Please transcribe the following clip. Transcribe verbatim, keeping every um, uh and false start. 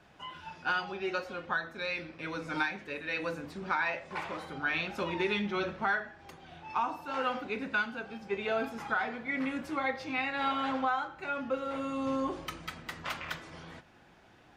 Um, we did go to the park today. It was a nice day today. It wasn't too hot. It was supposed to rain, so we did enjoy the park. Also, don't forget to thumbs up this video and subscribe if you're new to our channel. Welcome, boo.